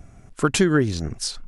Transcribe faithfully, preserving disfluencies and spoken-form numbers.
for two reasons.